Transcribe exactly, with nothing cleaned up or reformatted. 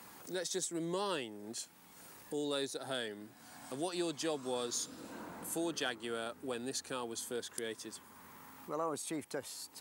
let's just remind all those at home of what your job was for Jaguar when this car was first created. Well, I was Chief Test